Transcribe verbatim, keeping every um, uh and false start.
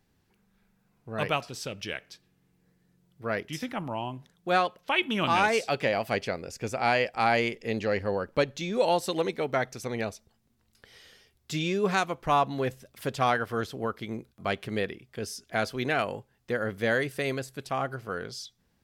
right. about the subject. Right. Do you think I'm wrong? Well, fight me on I, this. Okay, I'll fight you on this because I, I enjoy her work. But do you also, let me go back to something else. Do you have a problem with photographers working by committee? Because as we know, there are very famous photographers